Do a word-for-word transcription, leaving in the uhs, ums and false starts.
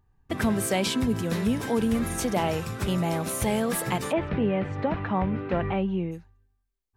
The conversation with your new audience today. Email sales at s b s dot com dot a u.